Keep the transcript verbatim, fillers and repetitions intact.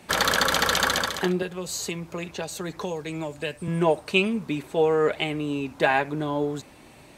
And that was simply just recording of that knocking before any diagnose.